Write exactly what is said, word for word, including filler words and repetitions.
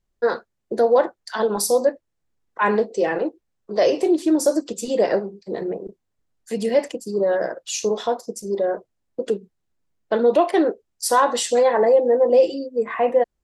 أنا دورت على المصادر على النت يعني، لقيت إن في مصادر كتيرة قوي في الألماني، فيديوهات كتيرة، شروحات كتيرة، كتب. فالموضوع كان صعب شوية عليا إن أنا ألاقي حاجة